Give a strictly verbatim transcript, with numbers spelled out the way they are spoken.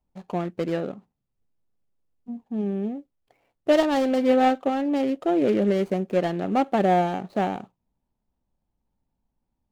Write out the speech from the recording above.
con el periodo. Ujú. Pero nadie me llevaba con el médico y ellos le decían que era normal para, o sea,